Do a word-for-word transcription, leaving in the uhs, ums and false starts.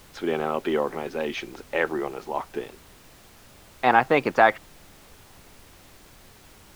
within N L P organizations, everyone is locked in. And I think it's actually